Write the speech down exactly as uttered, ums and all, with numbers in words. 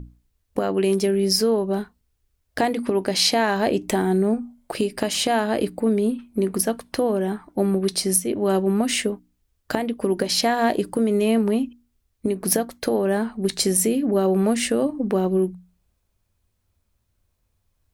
bwaburengyerizooba kandi kuruga shaaha itaano kuhika shaaha ikumi niguza kutoora omu bukizi bwa bumosho kandi kuruga shaaha ikumi n'emwe niguza kutoora bukizi bwa bumosho bwa buru